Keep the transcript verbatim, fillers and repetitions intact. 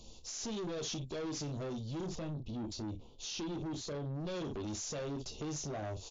See where she goes in her youth and beauty, she who so nobly saved his life.